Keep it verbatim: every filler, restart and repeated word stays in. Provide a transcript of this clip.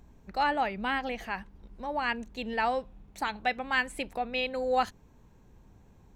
ก็อร่อยมากเลยค่ะเมื่อวานกินแล้วสั่งไปประมาณสิบกว่าเมนู